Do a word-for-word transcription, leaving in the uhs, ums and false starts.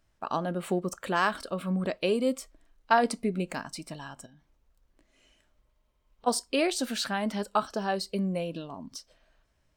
waar Anne bijvoorbeeld klaagt over moeder Edith, uit de publicatie te laten. Als eerste verschijnt Het Achterhuis in Nederland.